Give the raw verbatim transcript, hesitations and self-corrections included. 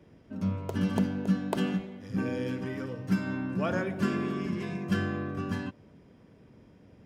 El río Guadalquivir